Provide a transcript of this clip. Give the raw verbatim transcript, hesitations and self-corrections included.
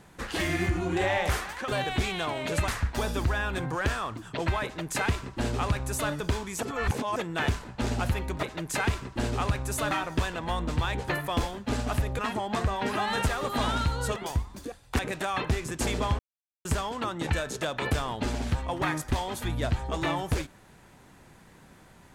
Cutie, let it be known, there's like whether round and brown or white and tight. I like to slap the booties through the floor tonight. I think I'm getting tight. I like to slap out when I'm on the microphone. I think I'm home alone on the telephone. So long, like a dog digs a T-bone zone on your Dutch double dome. I wax poems for you, alone for you.